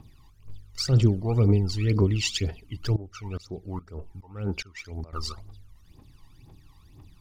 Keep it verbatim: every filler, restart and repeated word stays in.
Wsadził głowę między jego liście i to mu przyniosło ulgę, bo męczył się bardzo.